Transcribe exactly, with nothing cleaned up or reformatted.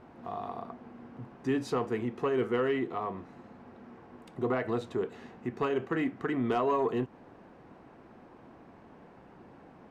uh, did something. He played a very, um, go back and listen to it, he played a pretty, pretty mellow in